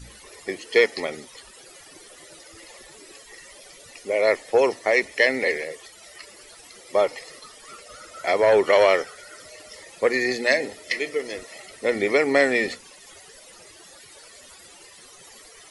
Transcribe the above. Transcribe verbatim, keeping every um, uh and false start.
statement. There are four, five candidates, but about our, what is his name? Lieberman. The Lieberman is